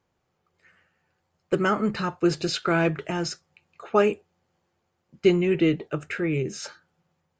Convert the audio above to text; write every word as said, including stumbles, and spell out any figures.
The mountaintop was described as quite denuded of trees.